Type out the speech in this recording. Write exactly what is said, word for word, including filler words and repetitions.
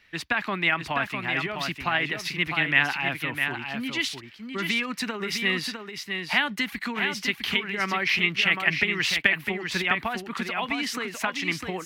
Just back on the umpire thing, Hayes. You obviously played a significant amount of A F L footy. Can you just reveal to the listeners how difficult it is to keep your emotion in check and be respectful to the umpires? Because obviously it's such an important